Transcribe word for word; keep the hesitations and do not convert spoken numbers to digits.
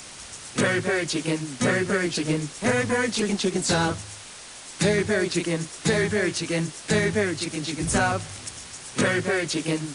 Peri peri chicken, peri peri chicken, peri peri chicken, chicken sub. Peri peri chicken, peri peri chicken, peri peri chicken, chicken sub. Peri peri chicken.